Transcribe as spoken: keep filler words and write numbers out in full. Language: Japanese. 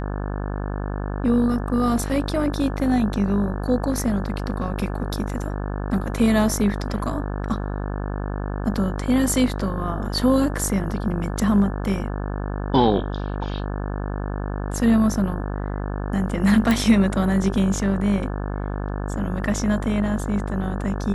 洋楽は最近は聞いてないけど、高校生の時とかは結構聞いてた。なんかテイラー・スウィフトとか。あ、あとテイラー・スウィフトは小学生の時にめっちゃハマって、うん。それもその、なんていうの、パフュームと同じ現象で、その昔のテイラー・スウィフトの歌聞